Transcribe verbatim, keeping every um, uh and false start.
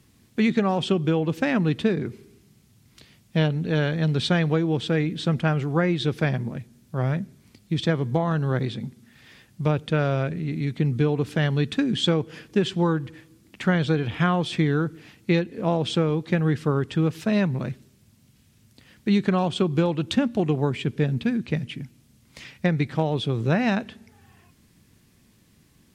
But you can also build a family too. And uh, in the same way, we'll say sometimes raise a family, right? Used to have a barn raising. But uh, you can build a family too. So this word translated house here, it also can refer to a family. But you can also build a temple to worship in too, can't you? And because of that,